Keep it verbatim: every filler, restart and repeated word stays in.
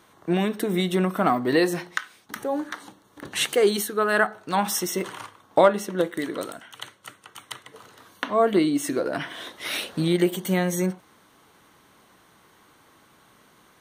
muito vídeo no canal, beleza? Então, acho que é isso, galera. Nossa, esse... olha esse Black Widow, galera. Olha isso, galera. E ele aqui tem as...